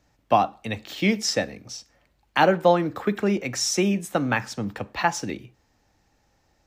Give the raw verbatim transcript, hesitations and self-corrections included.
But in acute settings, added volume quickly exceeds the maximum capacity.